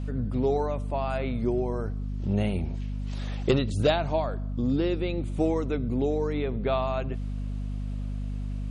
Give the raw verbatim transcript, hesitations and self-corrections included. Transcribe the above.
glorify your name. And it's that heart, living for the glory of God,